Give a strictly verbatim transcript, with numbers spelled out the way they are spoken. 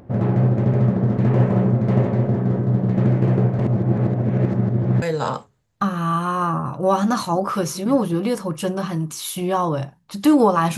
对了，啊，哇，那好可惜，因为我觉得猎头真的很需要诶，就对我来说。